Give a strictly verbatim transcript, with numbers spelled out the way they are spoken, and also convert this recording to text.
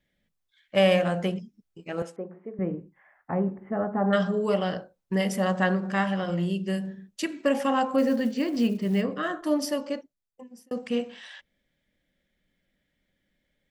É, ela tem que, elas têm que se ver. Aí, se ela tá na rua, ela, né, se ela tá no carro, ela liga, tipo, para falar coisa do dia a dia, entendeu? Ah, tô não sei o quê, tô não sei o quê.